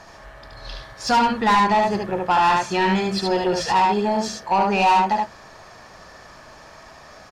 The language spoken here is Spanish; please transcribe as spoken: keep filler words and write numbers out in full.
Son plantas de propagación en suelos áridos o de alta